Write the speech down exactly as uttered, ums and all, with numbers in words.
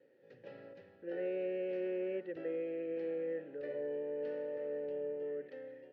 Lead me, Lord,